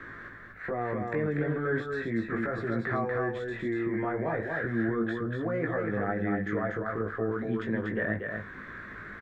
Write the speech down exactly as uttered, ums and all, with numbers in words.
From family members to professors in college to my wife, who works way harder than I do to drive her career forward each and every day.